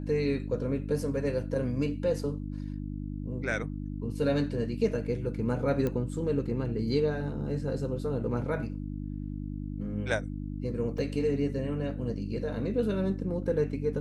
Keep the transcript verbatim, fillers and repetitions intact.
gaste cuatro mil pesos en vez de gastar mil pesos. Claro. Solamente una etiqueta, que es lo que más rápido consume, lo que más le llega a esa, a esa persona, lo más rápido. Claro. Si me preguntáis qué debería tener una, una etiqueta, a mí personalmente me gustan las etiquetas